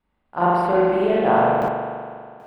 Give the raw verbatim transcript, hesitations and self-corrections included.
Absorbieren.